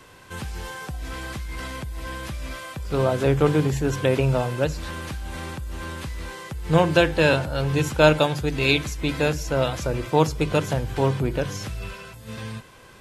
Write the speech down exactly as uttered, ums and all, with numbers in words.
So as I told you, this is sliding armrest. Note that uh, this car comes with eight speakers, uh, sorry, four speakers and four tweeters.